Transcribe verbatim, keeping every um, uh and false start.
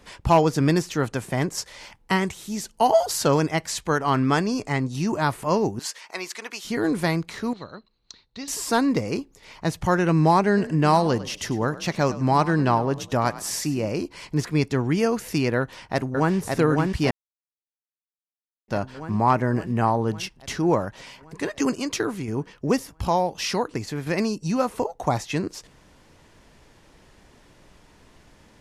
Paul was a minister of defense, and he's also an expert on money and U F Os, and he's going to be here in Vancouver this Sunday as part of the Modern Knowledge Tour. Check out modern knowledge dot c a, and it's going to be at the Rio Theatre at one thirty p.m. the Modern Knowledge Tour. I'm going to do an interview with Paul shortly, so if you have any U F O questions,